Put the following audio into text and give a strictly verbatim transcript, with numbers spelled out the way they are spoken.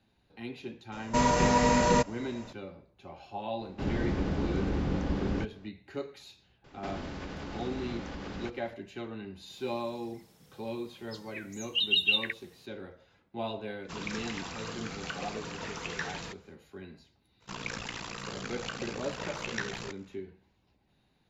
Ancient times, women to, to haul and carry the wood, to just be cooks, uh, only look after children and sew clothes for everybody, milk the goats, et cetera. While they're, the men, the husbands and fathers, would just relax with their friends. So, but, but it was customary for them too.